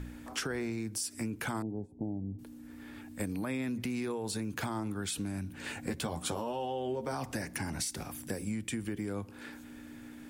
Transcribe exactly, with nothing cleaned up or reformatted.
trades and congressmen and land deals and congressmen. It talks all about that kind of stuff, that YouTube video.